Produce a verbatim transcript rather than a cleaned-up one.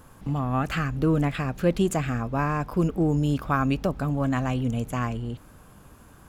หมอถามดูนะคะเพื่อที่จะหาว่าคุณอูมีความวิตกกังวลอะไรอยู่ในใจ